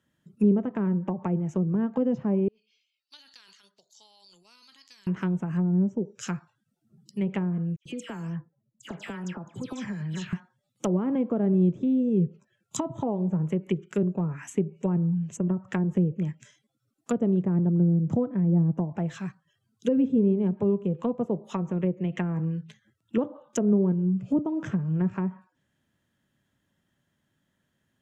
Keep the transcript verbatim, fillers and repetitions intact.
มีมาตรการต่อไปเนี่ยส่วนมากก็จะใช้มาตรการทางปกครองหรือว่ามาตรการทางสาธารณสุขค่ะในการที่จะจัดการกับผู้ต้องหานะคะแต่ว่าในกรณีที่ครอบครองสารเสพติดเกินกว่าสิบวันสำหรับการเสพเนี่ยก็จะมีการดำเนินโทษอาญาต่อไปค่ะด้วยวิธีนี้เนี่ยโปรตุเกสก็ประสบความสำเร็จในการลดจำนวนผู้ต้องขังนะคะ